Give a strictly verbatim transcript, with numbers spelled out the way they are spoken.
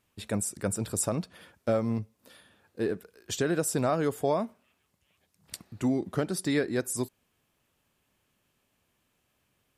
ich ganz, ganz interessant. Ähm, äh, stell dir das Szenario vor, du könntest dir jetzt so